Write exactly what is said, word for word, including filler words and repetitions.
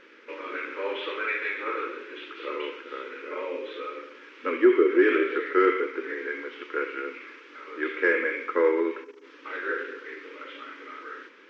Well, I'm involved so many things other than just the subject that I'm involved, so... No, you were really superb at the meeting, Mister President. You came in cold. I heard your people last night, but I'm very...